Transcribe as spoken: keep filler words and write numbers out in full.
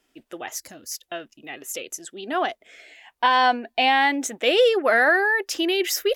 the West Coast of the United States as we know it. Um, and they were teenage sweethearts.